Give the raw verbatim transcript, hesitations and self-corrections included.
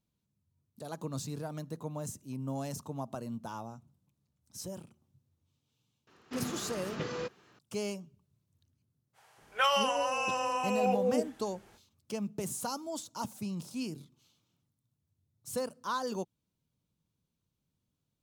Ya la conocí realmente como es y no es como aparentaba ser. ¿Qué sucede? Que ¡no! En el momento que empezamos a fingir ser algo